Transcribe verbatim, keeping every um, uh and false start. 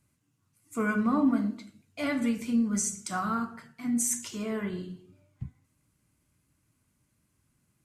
For a moment, everything was dark and scary.